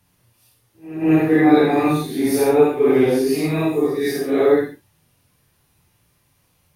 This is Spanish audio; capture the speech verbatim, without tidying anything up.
Una crema de manos utilizada por el asesino fue pieza clave.